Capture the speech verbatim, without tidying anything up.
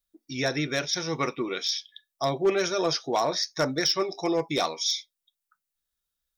hi ha diverses obertures, algunes de les quals també són conopials.